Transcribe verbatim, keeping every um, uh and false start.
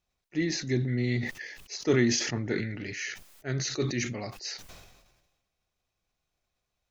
Please get me stories from the English and Scottish ballads.